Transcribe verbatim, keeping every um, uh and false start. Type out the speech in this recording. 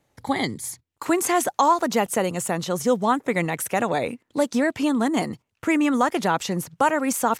Quince. Quince has all the jet-setting essentials you'll want for your next getaway, like European linen, premium luggage options, buttery soft